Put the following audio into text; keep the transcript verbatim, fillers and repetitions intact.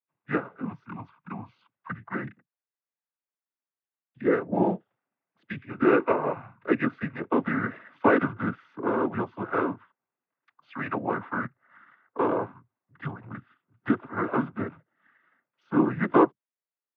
Yeah, feels, feels, feels pretty great. Yeah, well, speaking of that, uh, I guess in the other side of this, uh, we also have Serena Wilford, um, dealing with death of her husband. So your thoughts